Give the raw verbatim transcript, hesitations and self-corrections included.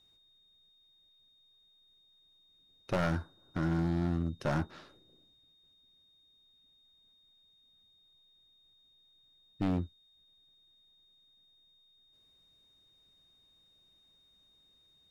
Tá. Ah, tá. Sim.